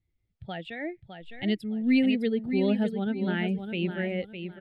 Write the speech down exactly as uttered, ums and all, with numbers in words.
pleasure, pleasure, and it's really, really, really cool. It has one of my favorite